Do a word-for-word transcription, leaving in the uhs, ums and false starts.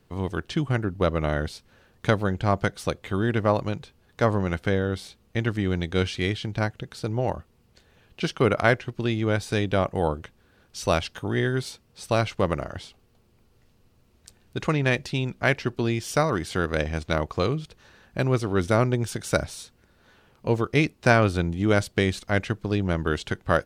of over two hundred webinars covering topics like career development, government affairs, interview and negotiation tactics, and more. Just go to I triple E U S A dot org slash careers slash webinars. The twenty nineteen I triple E Salary Survey has now closed and was a resounding success. Over eight thousand U S-based I triple E members took part